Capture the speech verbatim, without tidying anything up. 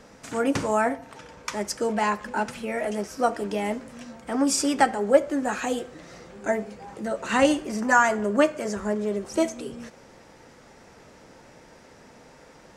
forty-four. Let's go back up here and let's look again. And we see that the width and the height are, the height is nine and the width is one hundred fifty.